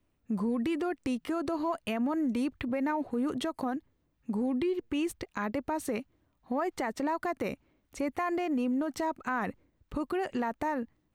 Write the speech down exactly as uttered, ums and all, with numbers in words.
ᱜᱷᱩᱨᱰᱤ ᱫᱚ ᱴᱤᱠᱟᱹᱣ ᱫᱚᱦᱚ ᱮᱢᱚᱱ ᱞᱤᱯᱷᱴ ᱵᱮᱱᱟᱣ ᱦᱩᱭᱩᱜ ᱡᱚᱠᱷᱚᱱ ᱜᱷᱩᱨᱰᱤᱨ ᱯᱤᱥᱴ ᱟᱰᱮᱯᱟᱥᱮ ᱦᱚᱭ ᱪᱟᱪᱟᱞᱟᱣ ᱠᱟᱛᱮ ᱪᱮᱛᱟᱱ ᱨᱮ ᱱᱤᱢᱱᱚᱪᱟᱯ ᱟᱨ ᱯᱷᱟᱹᱠᱲᱟᱹᱜ ᱞᱟᱛᱟᱨ